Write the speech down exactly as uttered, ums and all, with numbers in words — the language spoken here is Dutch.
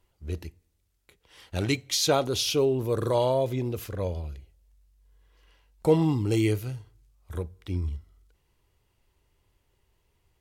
weet ik. En liek sa de zilver raaf in de fralie. Kom leven, roept Tien.